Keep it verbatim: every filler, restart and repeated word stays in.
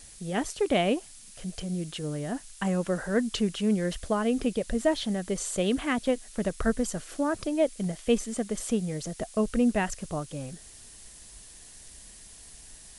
"Yesterday," continued Julia, "I overheard two juniors plotting to get possession of this same hatchet for the purpose of flaunting it in the faces of the seniors at the opening basketball game."